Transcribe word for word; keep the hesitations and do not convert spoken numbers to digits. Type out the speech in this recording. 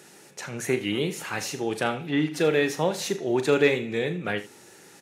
창세기 사십오 장 일 절에서 십오 절에 있는 말